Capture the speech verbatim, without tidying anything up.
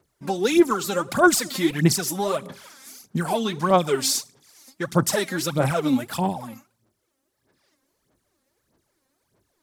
believers that are persecuted. And he says, look, you're holy brothers. You're partakers of a heavenly calling.